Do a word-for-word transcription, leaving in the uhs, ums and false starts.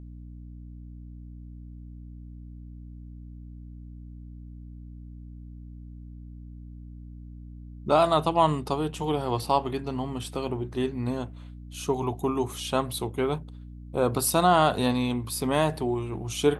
لا انا طبعا طبيعة شغلي هيبقى صعب جدا ان هم يشتغلوا بالليل، ان هي الشغل كله في الشمس وكده. آه، بس انا يعني سمعت و- والشركة